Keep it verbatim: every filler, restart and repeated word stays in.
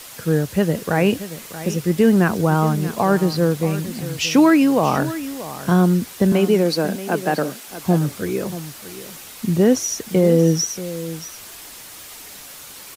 career pivot, right? Because if you're doing that well and you are deserving, and I'm sure you are, um, then maybe there's a, a better home for you. This is